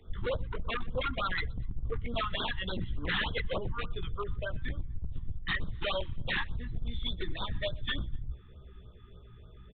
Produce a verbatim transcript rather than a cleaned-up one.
twist the first one by clicking on that and then drag it over to the first step two. And so that's this species in that step two.